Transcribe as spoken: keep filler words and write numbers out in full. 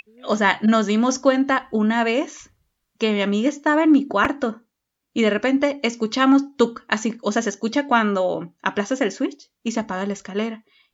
O sea, nos dimos cuenta una vez que mi amiga estaba en mi cuarto y de repente escuchamos tuc, así, o sea, se escucha cuando aplastas el switch y se apaga la escalera.